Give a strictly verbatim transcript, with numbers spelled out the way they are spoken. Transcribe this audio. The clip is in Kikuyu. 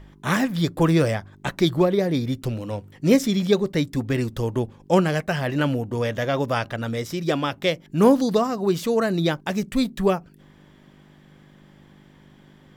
Athiĩ kũrĩoya akĩigua rĩarĩ iritũ mũno. Nĩeciririe gũte itumbĩ rĩu tondũ ona gataharĩ na mũndũ wendaga gũthaka na meciria make, no thutha wa gwĩcũrania agĩtua itua